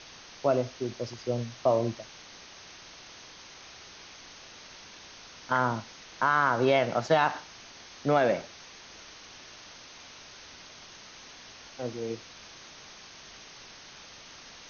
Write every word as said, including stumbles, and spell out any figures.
¿Cuál es tu posición favorita? Ah, ah, bien, o sea, nueve. Ok.